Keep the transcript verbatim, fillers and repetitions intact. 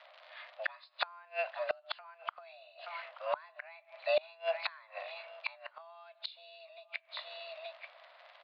Gaston Bertrand Hui, Margaret Leng Tan, and Ho Chi Lik Chi Lik.